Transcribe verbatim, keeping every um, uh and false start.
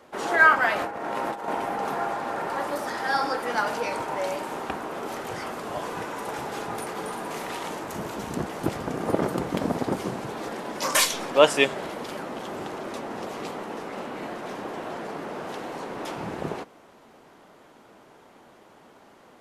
Turn on right. It was hella good out here today. Bless you.